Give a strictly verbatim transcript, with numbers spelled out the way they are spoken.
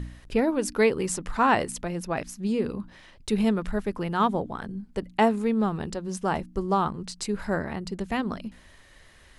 Pierre was greatly surprised by his wife's view, to him a perfectly novel one, that every moment of his life belonged to her and to the family.